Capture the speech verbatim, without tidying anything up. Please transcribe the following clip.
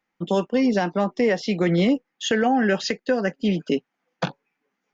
Entreprises implantées à Cigogné selon leur secteur d'activité.